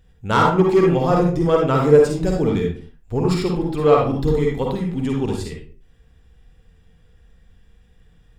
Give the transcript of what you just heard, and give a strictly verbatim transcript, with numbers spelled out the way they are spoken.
নাগলোকের মহাঋদ্ধিমান নাগেরা চিন্তা করলেন মনুষ্যপুত্ররা বুদ্ধকে কতই পুজো করেছে।